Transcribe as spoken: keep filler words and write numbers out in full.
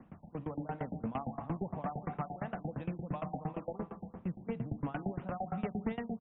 तो जो अल्लाह ने दिमाग हम जो खुराक खाते हैं ना, वो दिन के बाद मुकम्मल करो, इसके जिस्मानी असरात भी अच्छे हैं